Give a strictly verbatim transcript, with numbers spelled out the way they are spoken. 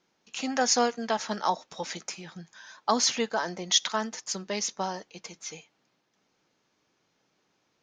Kinder sollten davon auch profitieren: Ausflüge an den Strand, zum Baseball et cetera